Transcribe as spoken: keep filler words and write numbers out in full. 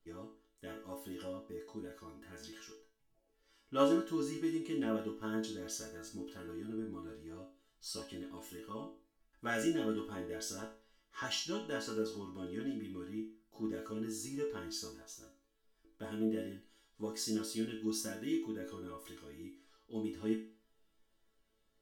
یا در آفریقا به کودکان تزریق شد. لازم توضیح بدیم که نود و پنج درصد از مبتلایان به مالاریا ساکن آفریقا و از این نود و پنج درصد هشتاد درصد از قربانیان این بیماری کودکان زیر پنج سال هستند. به همین دلیل واکسیناسیون گسترده کودکان آفریقایی امیدهای